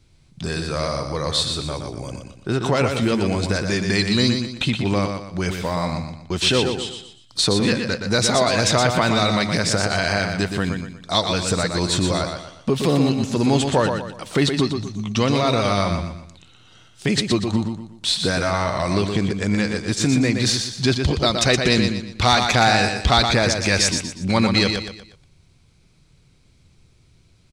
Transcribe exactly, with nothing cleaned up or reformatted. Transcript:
There's uh, what else is another one? There's quite a few other ones that they, they link people up with um with shows. So yeah, that, that's how I, that's how I find a lot of my guests. I, I have different outlets that I go to. I, but for for the most part, Facebook, join a lot of um, Facebook groups that are, are looking, and it's in the name. Just just put, um, type in podcast podcast guests. Want to be a